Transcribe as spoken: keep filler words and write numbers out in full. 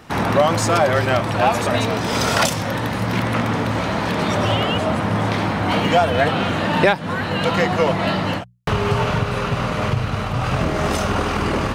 Wrong side, or no? That's fine. You got it, right? Yeah. Okay, cool.